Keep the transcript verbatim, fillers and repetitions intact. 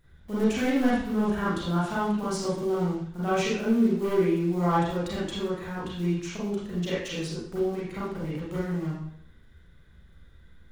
When the train left Northampton, I found myself alone, and I should only worry you were I to attempt to recount the troubled conjectures that bore me company to Birmingham.